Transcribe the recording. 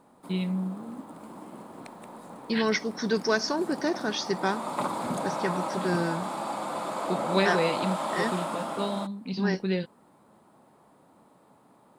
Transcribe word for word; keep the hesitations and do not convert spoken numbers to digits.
Et... Ils mangent beaucoup de poissons, peut-être? Je sais pas. Parce qu'il y a beaucoup de... Oh, ouais, ah, ouais, ils mangent beaucoup de poissons, ils ont ouais. beaucoup de...